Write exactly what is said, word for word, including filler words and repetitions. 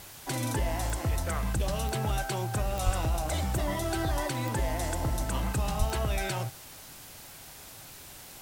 Donne-moi ton corps, éteins la lumière, encore et encore.